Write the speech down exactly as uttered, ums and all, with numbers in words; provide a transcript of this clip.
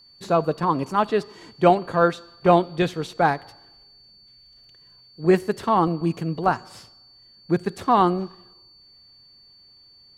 of the tongue. It's not just don't curse, don't disrespect. With the tongue, we can bless. With the tongue,